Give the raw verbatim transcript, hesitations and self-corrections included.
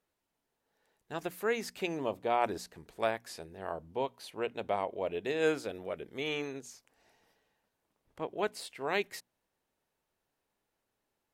Now, the phrase kingdom of God is complex, and there are books written about what it is and what it means. But what strikes